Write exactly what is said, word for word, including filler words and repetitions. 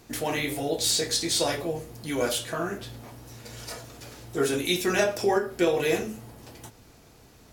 twenty volts, sixty cycle U S current. There's an Ethernet port built in.